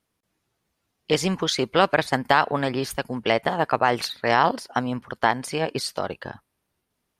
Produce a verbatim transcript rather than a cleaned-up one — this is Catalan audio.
És impossible presentar una llista completa de cavalls reals amb importància històrica.